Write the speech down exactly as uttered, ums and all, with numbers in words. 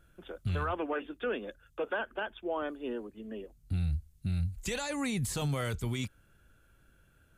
Mm. There are other ways of doing it, but that that's why I'm here with you, Neil. Mm. Mm. Did I read somewhere at the week